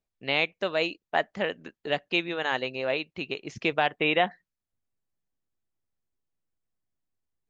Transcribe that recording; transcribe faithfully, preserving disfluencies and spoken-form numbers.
Net तो भाई पत्थर द- रख के भी बना लेंगे भाई, ठीक है, इसके बार तेरह।